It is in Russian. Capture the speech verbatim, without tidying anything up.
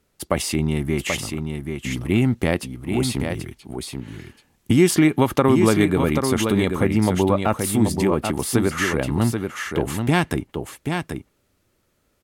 Спасение вечного. Спасение вечного. Евреям пять, восемь, девять. Если во второй Если главе говорится, второй что необходимо было Отцу сделать его совершенным, совершенным, то в пятой, то в пятой